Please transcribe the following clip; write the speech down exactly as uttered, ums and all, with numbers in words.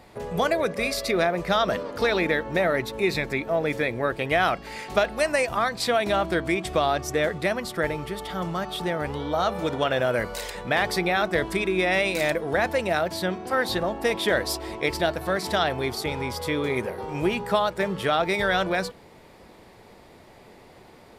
Wonder what these two have in common. Clearly their marriage isn't the only thing working out. But when they aren't showing off their beach bods, they're demonstrating just how much they're in love with one another, maxing out their P D A and repping out some personal pictures. It's not the first time we've seen these two either. We caught them jogging around West